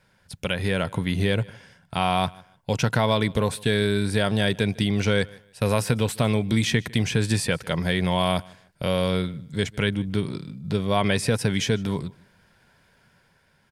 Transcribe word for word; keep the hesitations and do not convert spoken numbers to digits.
z prehier ako výhier a očakávali proste zjavne aj ten tým, že sa zase dostanú bližšie k tým šesťdesiatkam, hej, no a uh, vieš, prejdú d- dva mesiace, vyše dv-